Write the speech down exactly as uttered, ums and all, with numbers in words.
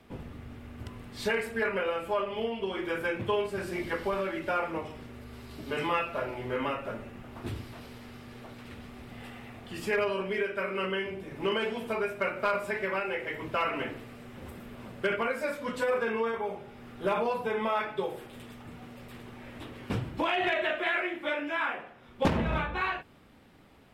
Shakespeare me lanzó al mundo y desde entonces, sin que pueda evitarlo, me matan y me matan. Quisiera dormir eternamente. No me gusta despertar, sé que van a ejecutarme. Me parece escuchar de nuevo la voz de Macduff. ¡Vuélvete, perro infernal! ¡Voy a matar!